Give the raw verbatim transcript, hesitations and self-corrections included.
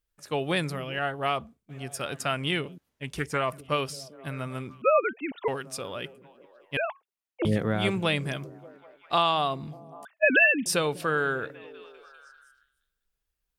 goal wins. We're like, all right, Rob, it's it's on you, and kicked it off the post, and then then scored. So like, you know, yeah, Rob. You can blame him. Um, so for